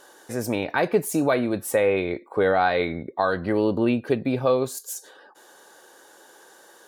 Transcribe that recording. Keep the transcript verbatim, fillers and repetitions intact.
This is me. I could see why you would say Queer Eye arguably could be hosts.